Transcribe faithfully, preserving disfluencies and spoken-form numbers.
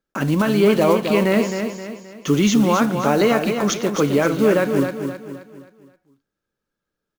Animaliei dagokienez, turismoak baleak ikusteko jarduerak